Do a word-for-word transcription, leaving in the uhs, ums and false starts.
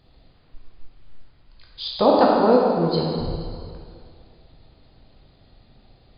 Что такое кудель?